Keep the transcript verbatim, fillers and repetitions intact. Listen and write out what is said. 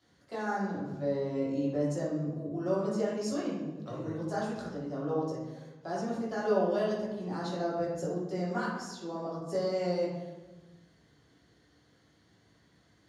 כאן, והיא בעצם, הוא לא מציע נישואים, היא רוצה שהוא יתחתן איתה, הוא לא רוצה. ואז היא מחליטה לעורר את הקנאה שלה באמצעות מקס, שהוא המרצה